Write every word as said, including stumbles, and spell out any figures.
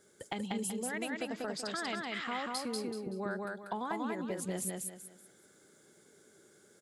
and he's, and he's learning, learning for the first, for the first time, time how, how to work, work on, on your business, business